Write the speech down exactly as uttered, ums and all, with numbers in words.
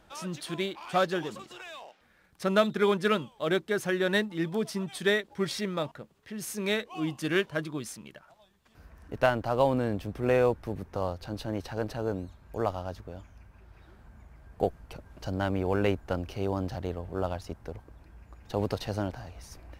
진출이 좌절됩니다. 전남 드래곤즈는 어렵게 살려낸 일부 진출의 불씨인 만큼 필승의 의지를 다지고 있습니다. 일단 다가오는 준 플레이오프부터 천천히 차근차근 올라가가지고요. 꼭 전남이 원래 있던 케이 원 자리로 올라갈 수 있도록 저부터 최선을 다하겠습니다.